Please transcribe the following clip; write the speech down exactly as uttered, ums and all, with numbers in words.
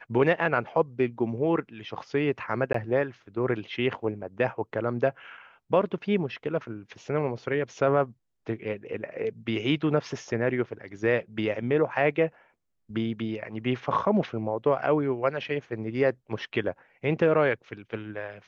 بناءً عن حُب الجمهور لشخصية حمادة هلال في دور الشيخ والمداح والكلام ده. برضه في مشكلة في ال في السينما المصرية بسبب ت ال ال بيعيدوا نفس السيناريو في الأجزاء، بيعملوا حاجة بي بي يعني بيفخّموا في الموضوع أوي، وأنا شايف إن ديّة مشكلة. أنت إيه رأيك في ال في ال